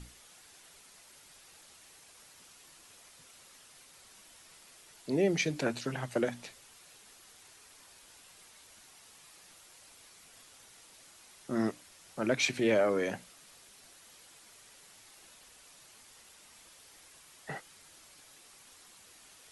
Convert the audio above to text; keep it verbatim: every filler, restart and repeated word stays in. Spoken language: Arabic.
ليه مش انت هتروح الحفلات؟ مم. مالكش فيها قوي يعني.